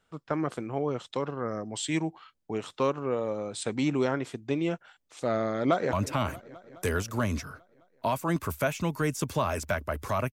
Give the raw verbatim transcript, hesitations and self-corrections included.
التامة في إن هو يختار آه، مصيره ويختار آه، سبيله يعني في الدنيا. فلا On يعني time, there's Grainger, offering professional-grade supplies backed by product